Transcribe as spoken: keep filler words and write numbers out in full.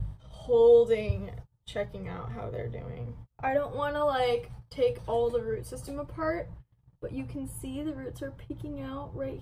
holding checking out how they're doing. I don't want to like take all the root system apart, but you can see the roots are peeking out right